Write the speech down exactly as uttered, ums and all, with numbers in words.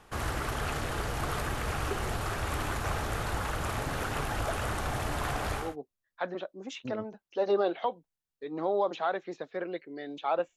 حد مش مفيش الكلام ده. تلاقي دايما الحب ان هو مش عارف يسافر لك من مش عارف